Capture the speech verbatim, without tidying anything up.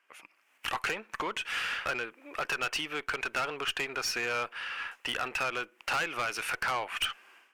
Okay, gut. Eine Alternative könnte darin bestehen, dass er die Anteile teilweise verkauft.